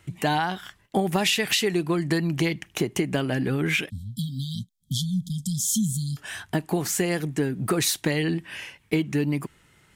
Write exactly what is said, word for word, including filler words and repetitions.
Tard, on va chercher le Golden Gate qui était dans la loge. Un concert de gospel et de négociation.